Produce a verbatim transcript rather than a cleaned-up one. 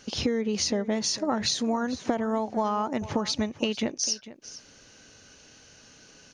Security Service are sworn federal law enforcement agents.